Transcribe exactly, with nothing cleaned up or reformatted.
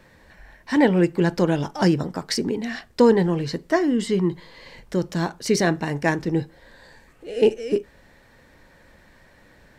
Hänellä oli kyllä todella aivan kaksi minää. Toinen oli se täysin tota, sisäänpäin kääntynyt